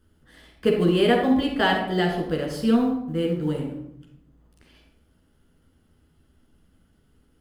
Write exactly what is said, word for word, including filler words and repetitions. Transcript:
que pudiera complicar la superación del duelo.